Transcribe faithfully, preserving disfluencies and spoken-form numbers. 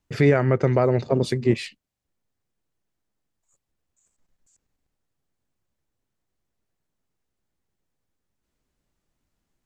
في عامة بعد ما تخلص الجيش.